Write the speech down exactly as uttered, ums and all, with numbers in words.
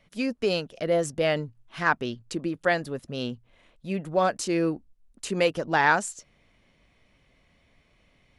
If you think it has been happy to be friends with me, you'd want to, to make it last.